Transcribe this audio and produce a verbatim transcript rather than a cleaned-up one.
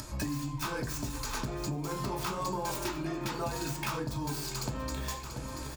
Diesen Text, Momentaufnahme aus dem Leben eines Kaitos.